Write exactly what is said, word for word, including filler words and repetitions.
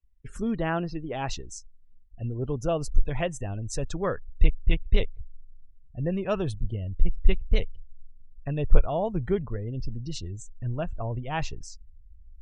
It flew down into the ashes, and the little doves put their heads down and set to work, pick, pick, pick. And then the others began, pick, pick, pick. And they put all the good grain into the dishes and left all the ashes.